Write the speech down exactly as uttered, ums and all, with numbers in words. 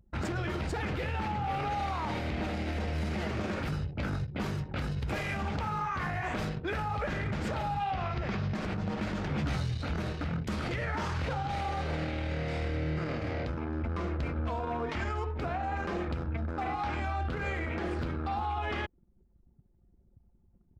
till you take it all off. Feel my loving tongue. Here I come. All you planned, all your dreams, all your